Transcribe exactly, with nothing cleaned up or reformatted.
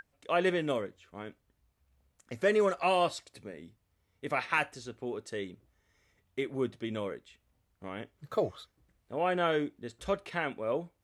I live in Norwich, right? If anyone asked me if I had to support a team, it would be Norwich, right? Of course. Now, I know there's Todd Cantwell,